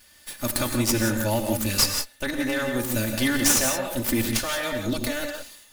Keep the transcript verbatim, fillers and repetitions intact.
of companies that are involved with this. They're going to be there with uh, gear to sell and for you to try out and look at.